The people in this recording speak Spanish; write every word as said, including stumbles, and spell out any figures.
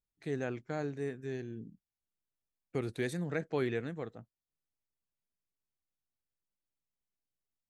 que el alcalde del... Pero te estoy haciendo un re spoiler, no importa.